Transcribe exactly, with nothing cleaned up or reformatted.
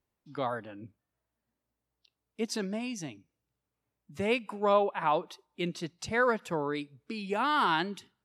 garden. It's amazing. They grow out into territory beyond